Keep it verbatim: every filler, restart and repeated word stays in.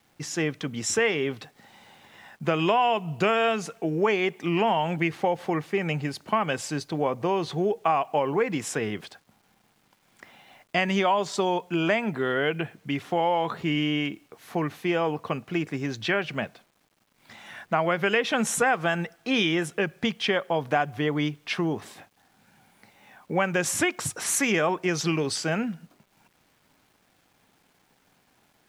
saved to be saved, the Lord does wait long before fulfilling his promises toward those who are already saved. And he also lingered before he fulfilled completely his judgment. Now, Revelation seven is a picture of that very truth. When the sixth seal is loosened,